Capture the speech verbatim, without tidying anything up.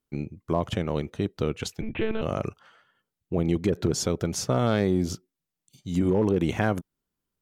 in blockchain or in crypto, just in general, when you get to a certain size, you already have